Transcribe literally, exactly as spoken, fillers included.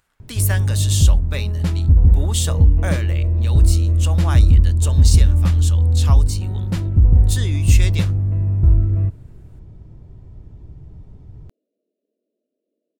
第三个是守备能力，捕手、二垒、游击、中外野的中线防守超级稳固。至于缺点，